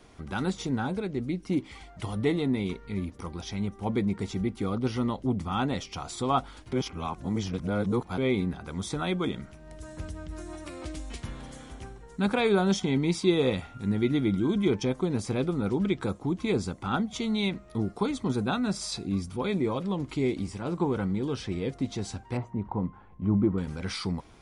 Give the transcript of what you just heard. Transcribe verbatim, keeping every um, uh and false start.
Danas će nagrade biti dodeljene i proglašenje pobednika će biti održano u dvanaest časova. I nadamo se najboljem. Na kraju današnje emisije Nevidljivi ljudi očekuje nas redovna rubrika Kutija za pamćenje, u kojoj smo za danas izdvojili odlomke iz razgovora Miloša Jeftića sa pesnikom Ljubivojem Ršumom.